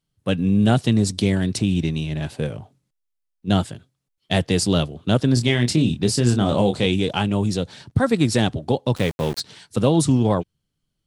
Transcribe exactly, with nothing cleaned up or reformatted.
but nothing is guaranteed in the N F L. Nothing at this level. Nothing is guaranteed. This isn't a, okay, I know he's a perfect example. Go, okay, folks, for those who are